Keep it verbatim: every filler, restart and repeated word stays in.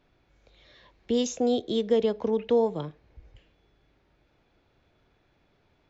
песни игоря крутого